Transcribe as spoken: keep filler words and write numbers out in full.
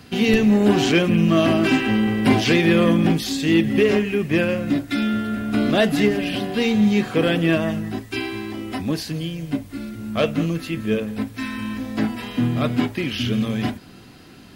Ему жена, живем себе любя, надежды не храня, мы с ним одну тебя, а ты с женой